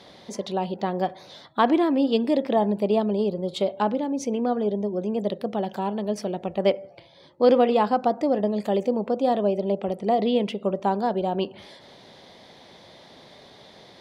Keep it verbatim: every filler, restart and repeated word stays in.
Settle ஆகிட்டாங்க. அபிராமி எங்கே இருக்கிறாருன்னு தெரியாமலே இருந்துச்சு. அபிராமி சினிமாவில் இருந்து ஒதுங்கியதற்கு பல காரணங்கள் சொல்லப்பட்டது. ஒரு வழியாக பத்து வருடங்கள் கழித்து முப்பத்தி ஆறு வயது நிலை படத்தில் ரீஎன்ட்ரி கொடுத்தாங்க அபிராமி.